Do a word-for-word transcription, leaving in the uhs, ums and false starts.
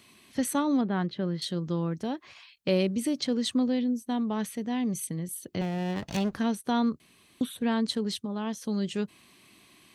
Nefes almadan çalışıldı orada. Eee, bize çalışmalarınızdan bahseder misiniz? Eee, enkazdan bu süren çalışmalar sonucu